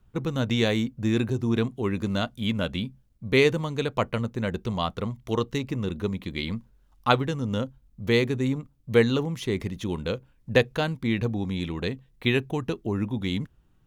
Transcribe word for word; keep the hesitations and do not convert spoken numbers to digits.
ഉപനദിയായി ദീർഘദൂരം ഒഴുകുന്ന ഈ നദി ബേതമംഗല പട്ടണത്തിനടുത്ത് മാത്രം പുറത്തേക്ക് നിർഗമിക്കുകയും അവിടെനിന്ന് വേഗതയും വെള്ളവും ശേഖരിച്ചുകൊണ്ട് ഡെക്കാൻ പീഠഭൂമിയിലൂടെ കിഴക്കോട്ട് ഒഴുകുകയും